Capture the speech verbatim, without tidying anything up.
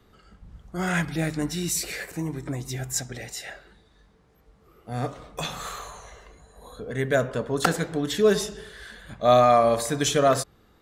Ай, блядь, надеюсь, кто-нибудь найдется, блядь. А, ребята, получается, как получилось. А, в следующий раз